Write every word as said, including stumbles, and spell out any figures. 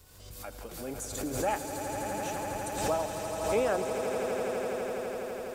I put links to that as well, and